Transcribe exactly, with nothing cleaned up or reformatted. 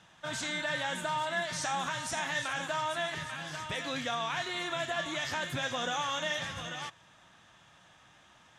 شیر یزدانه شاهنشه مردانه بگو یا علی مدد یه خط به قرآنه